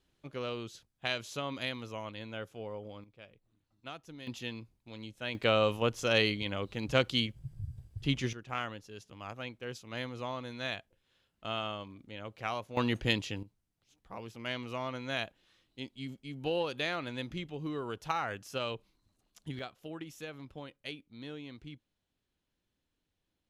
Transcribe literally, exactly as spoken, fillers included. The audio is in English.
of those have some Amazon in their four oh one k. Not to mention, when you think of, let's say, you know, Kentucky Teachers Retirement System, I think there's some Amazon in that. Um, you know, California pension, probably some Amazon in that. You, you you boil it down, and then people who are retired. So you've got forty-seven point eight million people